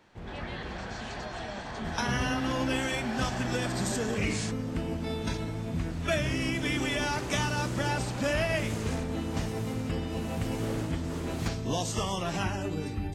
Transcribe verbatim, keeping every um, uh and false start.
I know there ain't nothing left to say. Baby, we all got our price to pay. Lost on a highway.